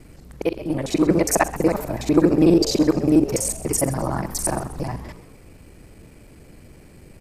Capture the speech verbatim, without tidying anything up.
it, you know, she wouldn't accept the offer. She wouldn't need, she wouldn't need this, this in her life. So, yeah.